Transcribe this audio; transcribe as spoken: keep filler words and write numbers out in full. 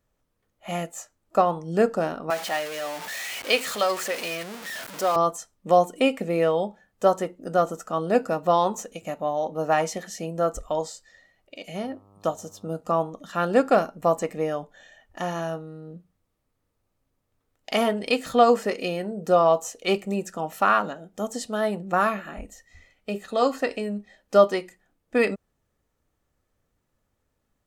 het kan lukken wat jij wil. Ik geloof erin dat wat ik wil, dat, ik, dat het kan lukken. Want ik heb al bewijzen gezien dat, als, hè, dat het me kan gaan lukken wat ik wil. Um, en ik geloof erin dat ik niet kan falen. Dat is mijn waarheid. Ik geloof erin dat ik...